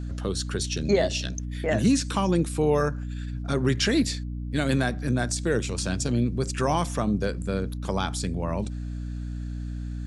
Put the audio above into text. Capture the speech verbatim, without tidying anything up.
post-Christian yes. nation. Yes. And he's calling for a retreat, you know, in that in that spiritual sense. I mean, withdraw from the, the collapsing world.